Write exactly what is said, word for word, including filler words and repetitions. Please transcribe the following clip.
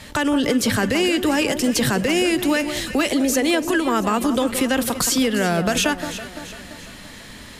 قانون الانتخابات وهيئة الانتخابات والميزانية كله مع بعضه، دونك في ظرف قصير برشا